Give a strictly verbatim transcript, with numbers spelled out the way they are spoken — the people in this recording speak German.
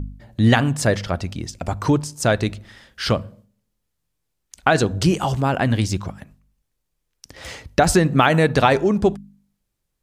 Langzeitstrategie ist, aber kurzzeitig schon. Also geh auch mal ein Risiko ein. Das sind meine drei unpopulären